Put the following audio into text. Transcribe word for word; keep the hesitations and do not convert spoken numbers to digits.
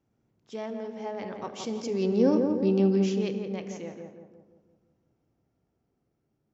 Gem will have an option to renew, renegotiate next year.